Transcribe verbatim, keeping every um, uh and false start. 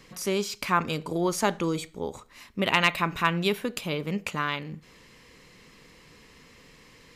neunzehnhundertneunundneunzig kam ihr großer Durchbruch mit einer Kampagne für Calvin Klein.